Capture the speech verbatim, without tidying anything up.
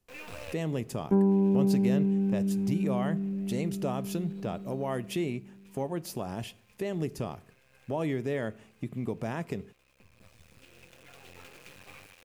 Family Talk. Once again, that's drjamesdobson.org forward slash Family Talk. While you're there, you can go back and